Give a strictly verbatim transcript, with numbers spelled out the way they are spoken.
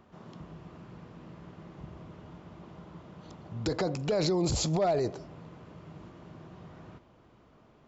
да когда же он свалит